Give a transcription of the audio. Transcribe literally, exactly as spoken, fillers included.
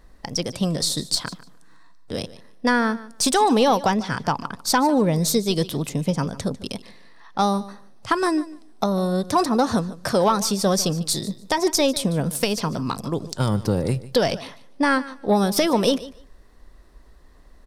这个听的市场。对，那其中我们也有观察到嘛，商务人士这个族群非常的特别，呃，他们呃通常都很渴望吸收新知，但是这一群人非常的忙碌。嗯，对，对，那我们，所以我们一